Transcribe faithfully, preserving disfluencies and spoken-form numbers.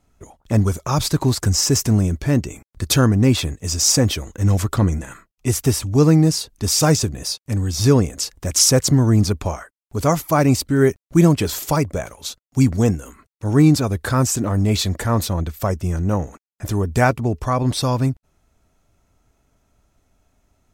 And with obstacles consistently impending, determination is essential in overcoming them. It's this willingness, decisiveness, and resilience that sets Marines apart. With our fighting spirit, we don't just fight battles, we win them. Marines are the constant our nation counts on to fight the unknown. And through adaptable problem solving,